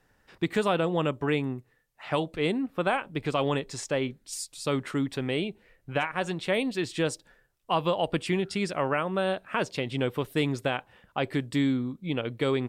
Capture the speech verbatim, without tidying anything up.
Because I don't want to bring help in for that, because I want it to stay so true to me, that hasn't changed. It's just other opportunities around there has changed, you know, for things that I could do, you know, going